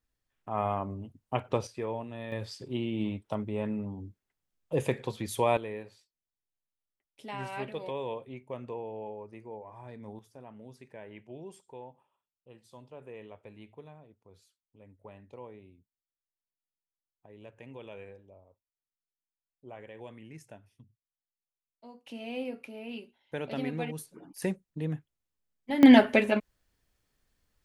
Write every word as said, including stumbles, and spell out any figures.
am, actuaciones y también efectos visuales. Disfruto Claro. todo y cuando digo: "Ay, me gusta la música", y busco el soundtrack de la película y, pues, la encuentro y ahí la tengo, la de la la agrego a mi lista. Okey, okey. Pero Oye, me también me parece gusta sí, dime. no, no, no, perdón.